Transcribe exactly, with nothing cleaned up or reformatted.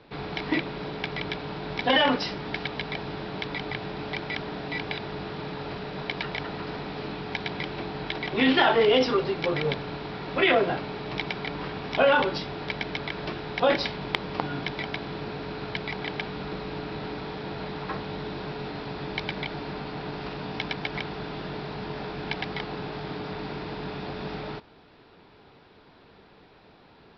Tadawut. Wilsa da ya shiro tik bodo. Bari wannan. Tadawut. Hoci.